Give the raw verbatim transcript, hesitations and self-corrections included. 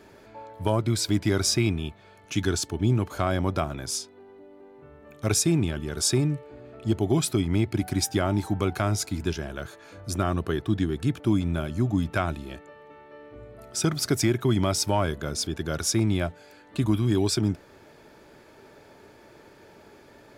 vodil sveti Arsenij, čigar spomin obhajamo danes. Arsenij ali Arsen je pogosto ime pri kristjanih v balkanskih deželah, znano pa je tudi v Egiptu in na jugu Italije. Srbska cerkev ima svojega svetega Arsenija, ki goduje osemindvajset